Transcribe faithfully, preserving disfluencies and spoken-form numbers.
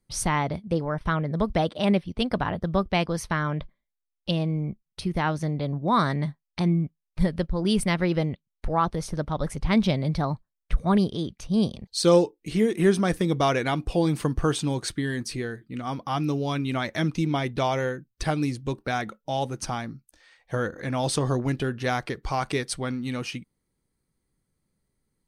said they were found in the book bag. And if you think about it, the book bag was found in two thousand one, and the, the police never even brought this to the public's attention until twenty eighteen. So here, here's my thing about it. And I'm pulling from personal experience here. You know, I'm, I'm the one, you know, I empty my daughter Tenley's book bag all the time. Her, and also her winter jacket pockets when, you know, she